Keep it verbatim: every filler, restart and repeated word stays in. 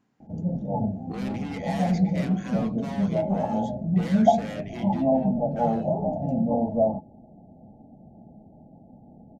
When he asked him how tall he was, Dare said he didn't know.